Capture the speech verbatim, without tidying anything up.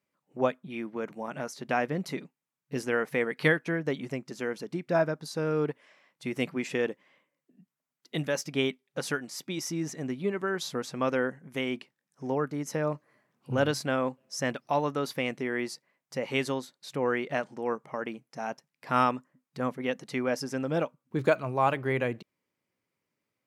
what you would want us to dive into. Is there a favorite character that you think deserves a deep dive episode? Do you think we should investigate a certain species in the universe or some other vague lore detail? Mm-hmm. Let us know. Send all of those fan theories to Hazel's story at lore party dot com. Don't forget the two S's in the middle. We've gotten a lot of great ideas.